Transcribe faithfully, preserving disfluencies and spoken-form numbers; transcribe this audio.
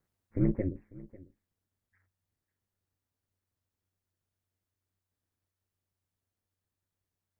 ¿Sí me entiendes? ¿Sí me entiendes?